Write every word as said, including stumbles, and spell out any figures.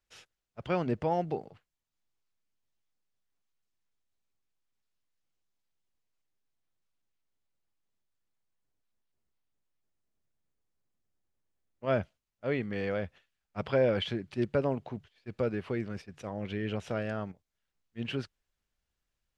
Après, on n'est pas en bon. Ouais. Ah oui, mais ouais. Après, euh, je sais- t'es pas dans le couple. Tu sais pas, des fois, ils ont essayé de s'arranger, j'en sais rien, moi. Mais une chose.